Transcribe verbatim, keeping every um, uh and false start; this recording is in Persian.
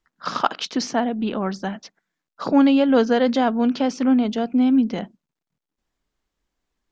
خاک تو سر بی ارزت. خونه یه لوزر جوون کسی رو نجات نمیده.